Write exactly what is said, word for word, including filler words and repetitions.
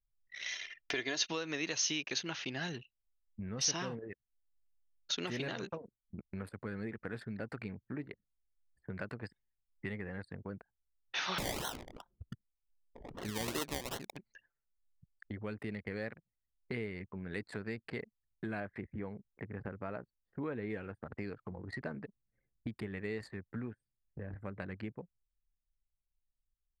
Pero que no se puede medir así, que es una final. No se puede Esa, medir. es una Tienes final. razón, no se puede medir, pero es un dato que influye. Es un dato que tiene que tenerse en cuenta. Igual, igual tiene que ver eh, con el hecho de que la afición de Crystal Palace suele ir a los partidos como visitante y que le dé ese plus que hace falta al equipo